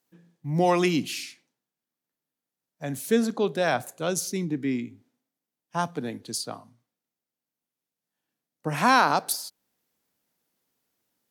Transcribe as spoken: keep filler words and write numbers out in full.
more leash. And physical death does seem to be happening to some. Perhaps